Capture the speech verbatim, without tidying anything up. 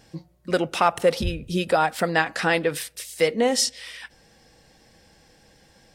little pop that he, he got from that kind of fitness.